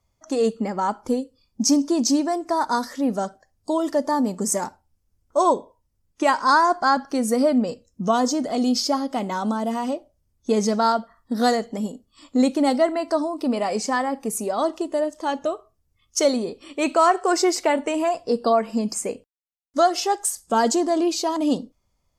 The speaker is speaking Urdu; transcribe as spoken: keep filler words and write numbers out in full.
کے ایک نواب تھے جن کے جیون کا آخری وقت کولکتہ میں گزرا۔ او کیا آپ آپ کے ذہن میں واجد علی شاہ کا نام آ رہا ہے؟ یہ جواب غلط نہیں، لیکن اگر میں کہوں کہ میرا اشارہ کسی اور کی طرف تھا تو چلیے ایک اور کوشش کرتے ہیں ایک اور ہنٹ سے۔ وہ شخص واجد علی شاہ نہیں،